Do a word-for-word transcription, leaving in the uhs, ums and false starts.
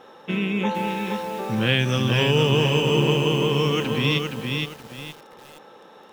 May the Lord be